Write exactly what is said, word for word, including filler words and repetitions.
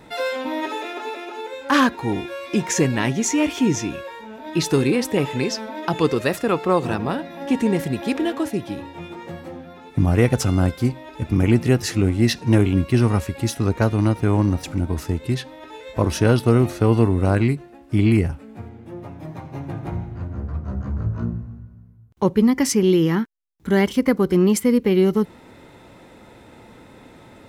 Άκου, η ξενάγηση αρχίζει. Ιστορίες τέχνης από το δεύτερο πρόγραμμα και την Εθνική Πινακοθήκη. Η Μαρία Κατσανάκη, επιμελήτρια της συλλογής νεοελληνικής ζωγραφικής του δέκατου ένατου αιώνα της Πινακοθήκης, παρουσιάζει το έργο του Θεόδωρου Ράλη, Ηλία. Ο πίνακας Ηλία προέρχεται από την ύστερη περίοδο